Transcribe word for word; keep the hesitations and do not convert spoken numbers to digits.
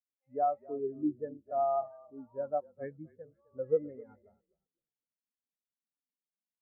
या कोई रिलीजन का कोई ज्यादा ट्रेडिशन नजर नहीं आता।